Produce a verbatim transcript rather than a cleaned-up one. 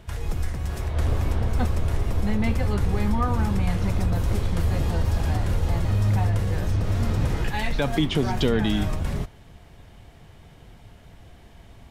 They make it look way more romantic in the pictures they post of it, and it's kind of just... I that beach was dirty.